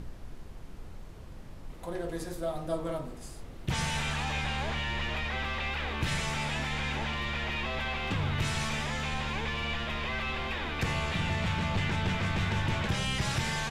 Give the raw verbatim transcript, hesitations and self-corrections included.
これがベセスダアンダーグラウンドです。